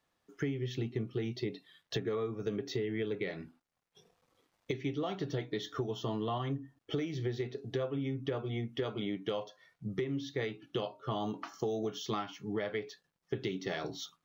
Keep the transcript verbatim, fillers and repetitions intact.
previously completed to go over the material again. If you'd like to take this course online, please visit www.bimscape.com forward slash Revit for details.